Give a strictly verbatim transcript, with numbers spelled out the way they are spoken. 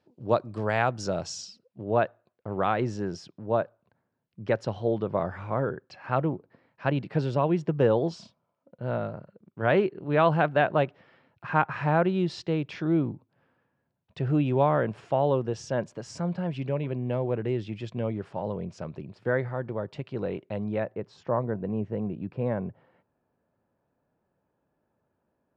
what grabs us, what arises, what gets a hold of our heart. How do how do you? Because there's always the bills, uh, right? We all have that. Like, how how do you stay true to who you are and follow this sense that sometimes you don't even know what it is? You just know you're following something. It's very hard to articulate, and yet it's stronger than anything that you can.